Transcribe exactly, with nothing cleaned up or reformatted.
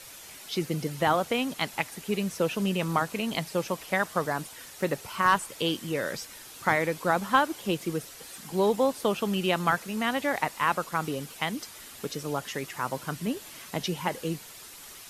She's been developing and executing social media marketing and social care programs for the past eight years. Prior to Grubhub, Casey was global social media marketing manager at Abercrombie and Kent, which is a luxury travel company, and she had a